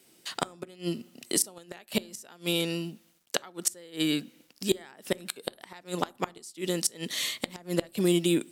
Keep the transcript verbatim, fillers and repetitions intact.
Um, but in so in that case, I mean, I would say, yeah, I think having like-minded students and, and having that community